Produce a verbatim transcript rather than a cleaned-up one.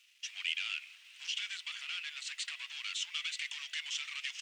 Morirán. Ustedes bajarán en las excavadoras una vez que coloquemos el radio.